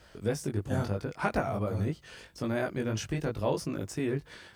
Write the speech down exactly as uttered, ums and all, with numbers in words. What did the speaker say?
Weste gebrannt ja. hatte. Hat er aber ja. nicht, sondern er hat mir dann später draußen erzählt,